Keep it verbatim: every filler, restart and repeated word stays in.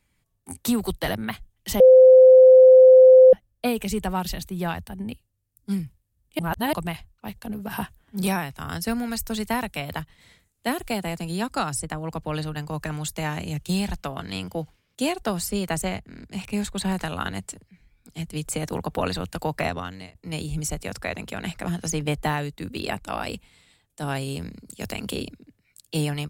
kiukuttelemme se eikä sitä varsinaisesti jaeta, niin mm. jaetaanko me vaikka nyt vähän? Jaetaan. Se on mun mielestä tosi tärkeää. Tärkeää jotenkin jakaa sitä ulkopuolisuuden kokemusta ja, ja kertoa, niin kuin, kertoa siitä. Se ehkä joskus ajatellaan, että, että vitsi, että ulkopuolisuutta kokee vaan ne, ne ihmiset, jotka jotenkin on ehkä vähän tosi vetäytyviä tai, tai jotenkin ei ole niin